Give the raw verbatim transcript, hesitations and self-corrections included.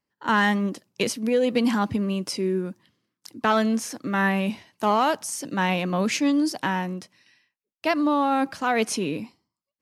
And it's really been helping me to balance my thoughts, my emotions, and get more clarity